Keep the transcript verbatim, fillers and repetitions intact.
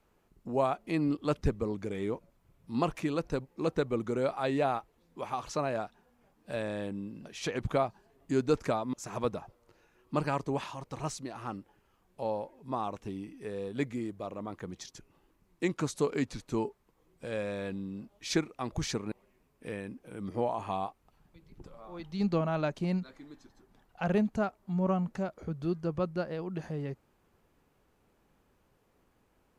waa in la tabalgareeyo markii la tabalgareeyo ayaa waxaa akhrisanaya shicibka iyo dadka saxaafadda marka horta wax horta rasmi ahaan oo maartay la geeyay baarlamaanka ma jirto inkastoo ay jirto shir aan ku shirnay muxuu ahaa weydiin doonaa laakiin arrinta muranka xuduudda badda ee u dhaxeeya